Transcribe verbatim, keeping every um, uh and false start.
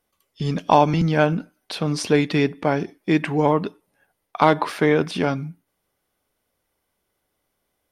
In Armenian translated by Edward Hakhverdian.